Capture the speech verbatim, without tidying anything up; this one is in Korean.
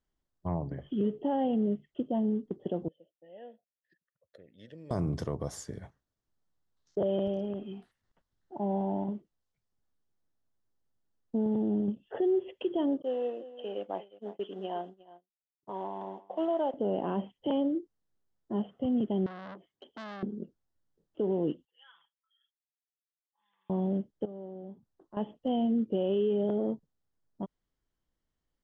아, 네. 혹시 유타에 있는 스키장도 들어보셨어요? 그 이름만 들어봤어요. 네, 어, 음, 큰 스키장들 이렇게 말씀드리면, 어, 콜로라도의 아스펜, 아스펜이라는 스키장도 있고, 어, 또, 아스펜, 베일,